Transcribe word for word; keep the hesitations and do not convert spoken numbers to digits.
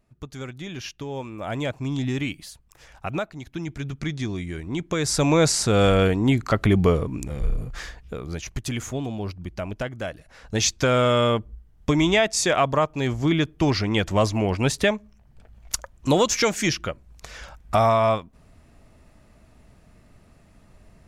подтвердили, что они отменили рейс. Однако никто не предупредил ее ни по СМС, ни как-либо, значит, по телефону, может быть, там и так далее. Значит, поменять обратный вылет тоже нет возможности. Но вот в чем фишка.